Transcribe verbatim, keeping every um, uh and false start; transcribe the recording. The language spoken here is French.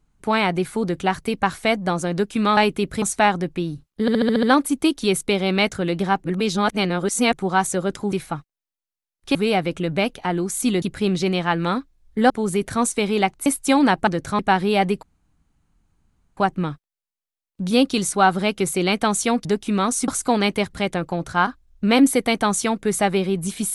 Point à défaut de clarté parfaite dans un document a été transfert de pays. L'entité qui espérait mettre le grappe bégeant en un Russien pourra se retrouver défend. Avec le bec à l'eau si le qui prime généralement, l'opposé transférer la question n'a pas de transparé adéquatement. Bien qu'il soit vrai que c'est l'intention du document sur ce qu'on interprète un contrat, même cette intention peut s'avérer difficile.